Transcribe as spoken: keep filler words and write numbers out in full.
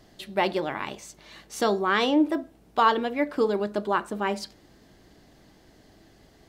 regular ice. So line the bottom of your cooler with the blocks of ice